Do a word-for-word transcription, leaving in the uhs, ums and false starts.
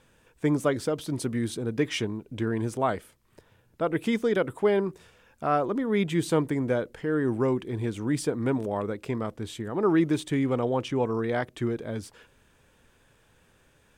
things like substance abuse and addiction during his life. Doctor Keithley, Doctor Quinn, uh, let me read you something that Perry wrote in his recent memoir that came out this year. I'm going to read this to you, and I want you all to react to it as